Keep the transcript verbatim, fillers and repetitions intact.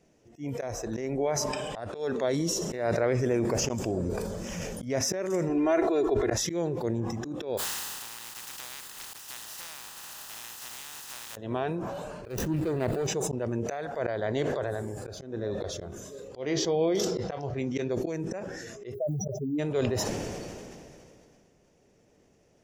distintas lenguas a todo el país a través de la educación pública. Y hacerlo en un marco de cooperación con Instituto Alemán resulta un apoyo fundamental para la A N E P, para la Administración de la Educación. Por eso hoy estamos rindiendo cuenta, estamos asumiendo el desafío